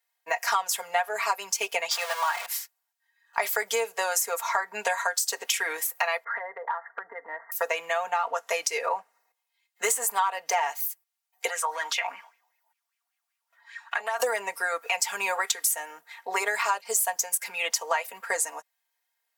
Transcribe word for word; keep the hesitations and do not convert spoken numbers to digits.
that comes from never having taken a human life. I forgive those who have hardened their hearts to the truth, and I pray they ask forgiveness, for they know not what they do. This is not a death, it is a lynching. Another in the group, Antonio Richardson, later had his sentence commuted to life in prison with